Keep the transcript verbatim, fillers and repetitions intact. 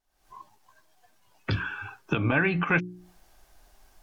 The Merry Christmas